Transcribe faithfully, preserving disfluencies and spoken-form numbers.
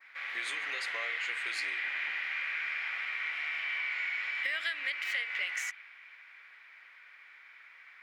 Wir suchen das Magische für Sie. Höre mit Feldplex.